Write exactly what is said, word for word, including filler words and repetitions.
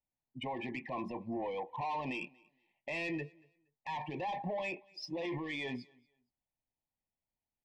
Georgia becomes a royal colony. And after that point, slavery is